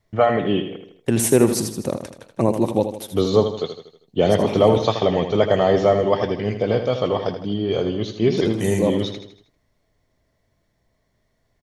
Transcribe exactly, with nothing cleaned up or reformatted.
بعمل ايه؟ السيرفيسز بتاعتك، انا اتلخبطت. بالظبط. يعني انا كنت صح الاول كده. صح لما قلت لك انا عايز اعمل واحد اتنين تلاته، فالواحد دي يوز كيس، اتنين دي يوز بالظبط. كيس.